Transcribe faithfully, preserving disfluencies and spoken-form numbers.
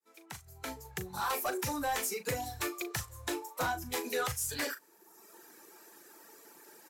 а фортуна тебе подмигнет слегка.